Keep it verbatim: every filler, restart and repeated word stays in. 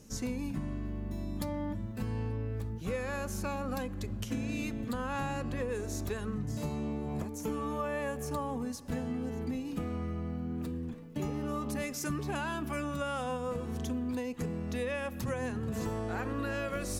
See, yes, I like to keep my distance. That's the way it's always been with me. It'll take some time for love to make a difference. I never